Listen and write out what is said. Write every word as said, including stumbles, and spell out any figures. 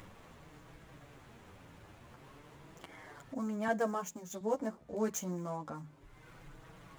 У меня домашних животных очень много.